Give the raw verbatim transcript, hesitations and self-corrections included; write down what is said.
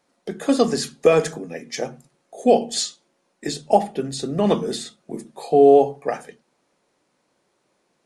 Because of this vertical nature, Quartz is often synonymous with Core Graphics.